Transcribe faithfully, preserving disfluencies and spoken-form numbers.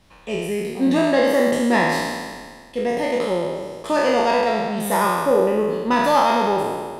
Njombe listen too much. Ke betha ke tlo. Tlo elo ka re ka buisa a khone lo. Matso a no bo.